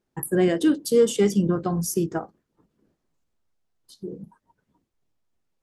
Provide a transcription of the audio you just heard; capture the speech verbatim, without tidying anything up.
之类的，就其实学挺多东西的。是